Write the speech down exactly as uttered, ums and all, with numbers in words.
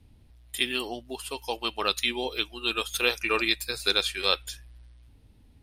Tiene un busto conmemorativo en uno de los tres glorietes de la ciudad.